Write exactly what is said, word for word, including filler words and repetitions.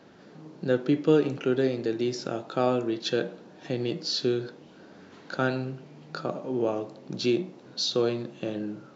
The People included in The list Are Karl Richard Hanitsch Kanwaljit Soin and